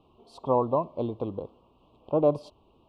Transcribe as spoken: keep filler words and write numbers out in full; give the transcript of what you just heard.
scroll down a little bit. Right, that's